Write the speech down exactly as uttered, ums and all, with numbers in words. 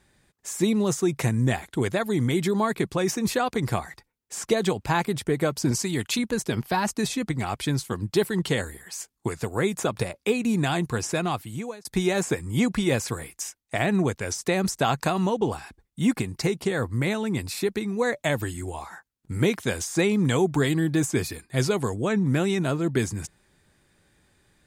Seamlessly connect with every major marketplace and shopping cart. Schedule package pickups and see your cheapest and fastest shipping options from different carriers, with rates up to eighty-nine percent off U S P S and U P S rates. And with the Stamps dot com mobile app, you can take care of mailing and shipping wherever you are. Make the same no-brainer decision as over one million other businesses.